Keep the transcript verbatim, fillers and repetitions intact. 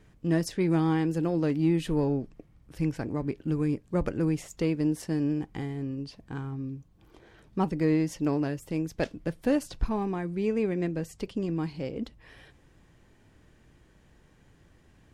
nursery rhymes and all the usual things like Robert Louis, Robert Louis Stevenson and um, Mother Goose and all those things. But the first poem I really remember sticking in my head